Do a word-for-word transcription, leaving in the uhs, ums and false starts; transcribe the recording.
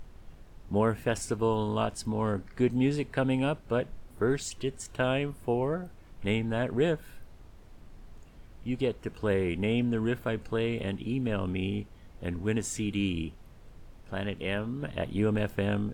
More festival and lots more good music coming up, but first it's time for Name That Riff. You get to play Name the Riff I Play and email me and win a C D. planet m at u m f m